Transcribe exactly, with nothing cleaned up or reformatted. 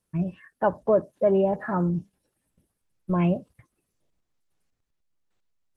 ไหมกับกฎจริยธรรมไหม